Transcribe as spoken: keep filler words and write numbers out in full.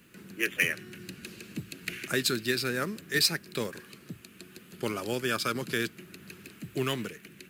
Yes, I am. Ha dicho Yes, I am. Es actor. Por la voz ya sabemos que es un hombre.